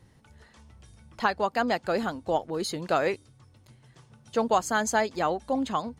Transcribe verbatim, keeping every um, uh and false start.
泰國今日舉行國會選舉。中國山西有工廠